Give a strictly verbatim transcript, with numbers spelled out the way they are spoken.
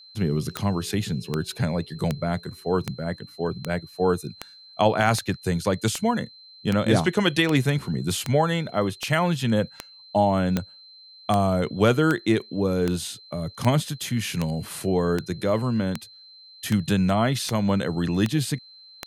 me, it was the conversations where it's kind of like you're going back and forth and back and forth and back and forth. And I'll ask it things like this morning, you know, yeah. it's become a daily thing for me. This morning, I was challenging it on uh, whether it was uh, constitutional for the government to deny someone a religious